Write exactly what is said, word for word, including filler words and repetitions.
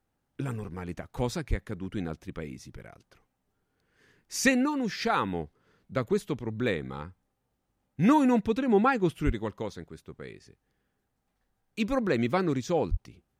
la normalità, cosa che è accaduto in altri paesi peraltro. Se non usciamo da questo problema, noi non potremo mai costruire qualcosa in questo paese. I problemi vanno risolti.